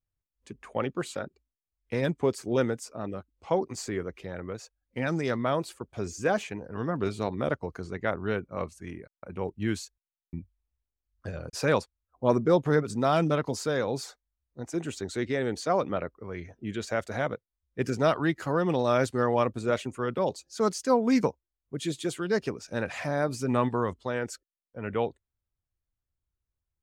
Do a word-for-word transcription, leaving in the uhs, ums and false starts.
to twenty percent and puts limits on the potency of the cannabis and the amounts for possession. And remember, this is all medical because they got rid of the adult use uh, sales. While the bill prohibits non-medical sales, that's interesting. So you can't even sell it medically. You just have to have it. It does not recriminalize marijuana possession for adults. So it's still legal, which is just ridiculous. And it halves the number of plants an adult